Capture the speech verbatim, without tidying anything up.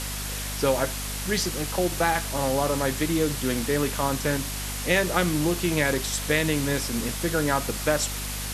So I've recently pulled back on a lot of my videos doing daily content, and I'm looking at expanding this and, and figuring out the best